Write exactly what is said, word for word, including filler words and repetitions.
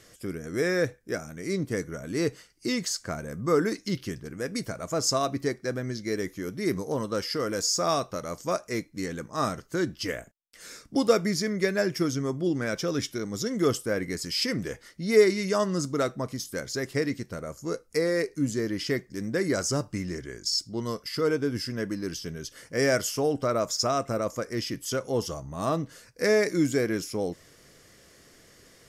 türevi yani integrali x kare bölü iki'dir ve bir tarafa sabit eklememiz gerekiyor değil mi? Onu da şöyle sağ tarafa ekleyelim artı c. Bu da bizim genel çözümü bulmaya çalıştığımızın göstergesi. Şimdi y'yi yalnız bırakmak istersek her iki tarafı e üzeri şeklinde yazabiliriz. Bunu şöyle de düşünebilirsiniz. Eğer sol taraf sağ tarafa eşitse o zaman e üzeri sol